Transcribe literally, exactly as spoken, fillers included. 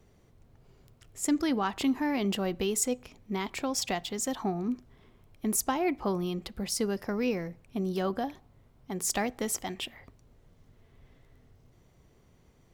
Simply watching her enjoy basic, natural stretches at home inspired Pauline to pursue a career in yoga and start this venture.